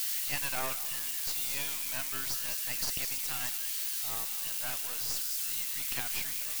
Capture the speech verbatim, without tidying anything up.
handed out to you members at Thanksgiving time, um, and that was the recapturing of